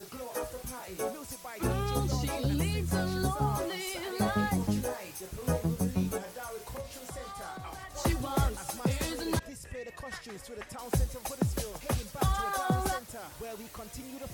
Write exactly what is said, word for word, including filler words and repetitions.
She leads a lonely life. She wants to display the costumes to the town centre of Huddersfield, heading back to a town centre where we continue the